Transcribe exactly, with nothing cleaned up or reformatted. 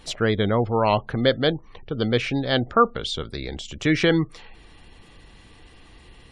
demonstrate an overall commitment to the mission and purpose of the institution.